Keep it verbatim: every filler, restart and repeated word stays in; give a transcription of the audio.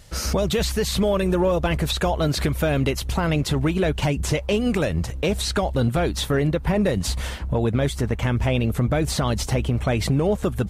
Well, just this morning, the Royal Bank of Scotland's confirmed it's planning to relocate to England if Scotland votes for independence. Well, with most of the campaigning from both sides taking place north of the